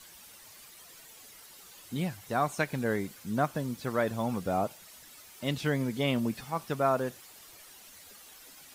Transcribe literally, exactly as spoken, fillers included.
Yeah, Dallas secondary, nothing to write home about. Entering the game, we talked about it